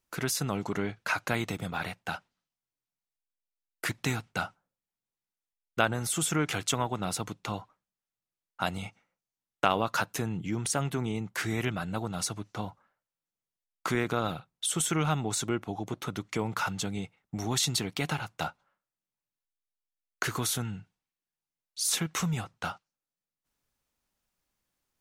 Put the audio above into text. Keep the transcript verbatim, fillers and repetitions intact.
그를 쓴 얼굴을 가까이 대며 말했다. 그때였다. 나는 수술을 결정하고 나서부터, 아니, 나와 같은 유음 쌍둥이인 그 애를 만나고 나서부터 그 애가 수술을 한 모습을 보고부터 느껴온 감정이 무엇인지를 깨달았다. 그것은 슬픔이었다.